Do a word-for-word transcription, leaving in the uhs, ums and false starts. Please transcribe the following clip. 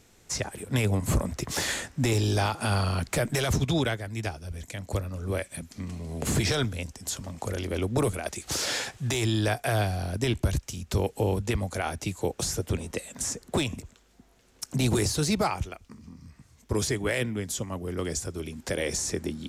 nei confronti della, uh, della futura candidata, perché ancora non lo è um, ufficialmente, insomma ancora a livello burocratico, del, uh, del Partito Democratico statunitense. Quindi di questo si parla, proseguendo insomma quello che è stato l'interesse degli